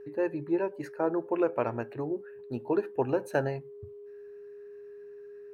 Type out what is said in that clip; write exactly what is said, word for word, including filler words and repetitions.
Důležité je vybírat tiskárnu podle parametrů, nikoliv podle ceny.